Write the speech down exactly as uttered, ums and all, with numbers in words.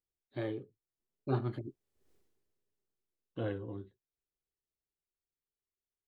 ايوه فاهمك. ايوه قول.